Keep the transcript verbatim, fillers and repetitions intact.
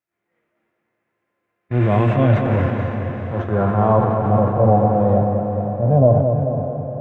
Hyvä on taistelu. Tosiaan nämä autot, nämä kolme ja nelonen.